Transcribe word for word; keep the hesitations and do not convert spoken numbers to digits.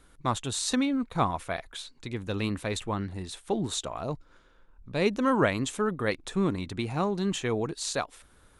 Master Simeon Carfax, to give the lean-faced one his full style, bade them arrange for a great tourney to be held in Sherwood itself,